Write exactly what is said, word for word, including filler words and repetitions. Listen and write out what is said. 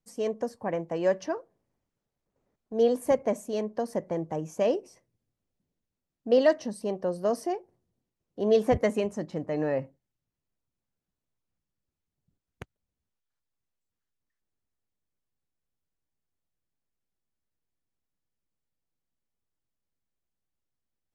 ochocientos cuarenta y ocho, mil setecientos setenta y seis, mil ochocientos doce y mil setecientos ochenta y nueve.